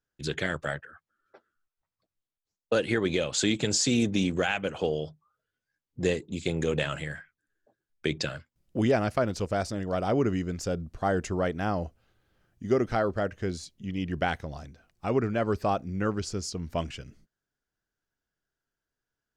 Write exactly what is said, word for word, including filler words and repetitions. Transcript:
needs a chiropractor. But here we go. So you can see the rabbit hole that you can go down here big time. Well, yeah, and I find it so fascinating, right? I would have even said prior to right now, you go to chiropractor because you need your back aligned. I would have never thought nervous system function.